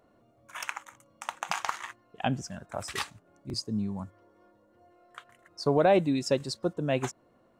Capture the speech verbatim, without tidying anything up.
I'm just going to toss this one. Use the new one. So what I do is I just put the magazine